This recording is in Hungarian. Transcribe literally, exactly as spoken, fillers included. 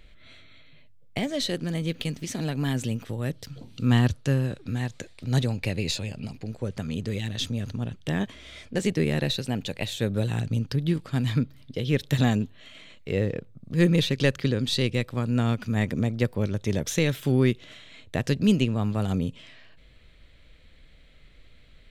Ez esetben egyébként viszonylag mázlink volt, mert, mert nagyon kevés olyan napunk volt, ami időjárás miatt maradt el, de az időjárás az nem csak esőből áll, mint tudjuk, hanem ugye hirtelen hőmérséklet különbségek vannak, meg, meg gyakorlatilag szél fúj, tehát hogy mindig van valami.